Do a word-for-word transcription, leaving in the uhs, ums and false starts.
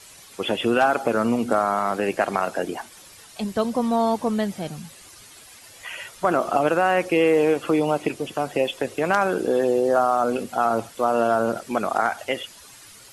Pois axudar, pero nunca dedicarme á alcaldía. Entón, como convenceron? Bueno, a verdade é que foi unha circunstancia excepcional. Eh, a, a actual, bueno, a, es,